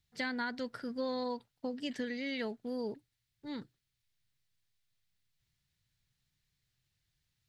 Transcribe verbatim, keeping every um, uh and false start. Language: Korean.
진짜 나도 그거 거기 들리려고. 응.